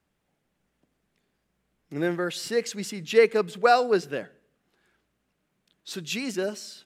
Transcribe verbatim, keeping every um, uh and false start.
And then in verse six, we see Jacob's well was there. So Jesus